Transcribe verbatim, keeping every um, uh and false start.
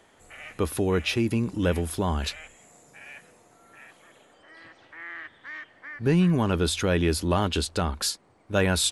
before achieving level flight. Being one of Australia's largest ducks, they are